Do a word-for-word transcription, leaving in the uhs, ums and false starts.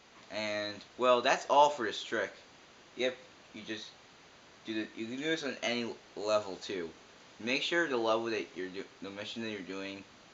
And well, that's all for this trick. Yep, you just do the, you can do this on any level too. Make sure the level that you're do, the mission that you're doing